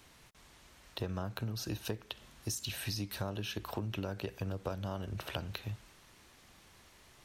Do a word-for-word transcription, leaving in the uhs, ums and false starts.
Der Magnus-Effekt ist die physikalische Grundlage einer Bananenflanke.